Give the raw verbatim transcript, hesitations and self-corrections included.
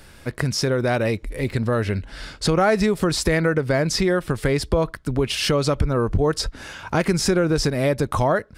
I consider that a, a conversion. So what I do for standard events here for Facebook, which shows up in the reports, I consider this an add to cart.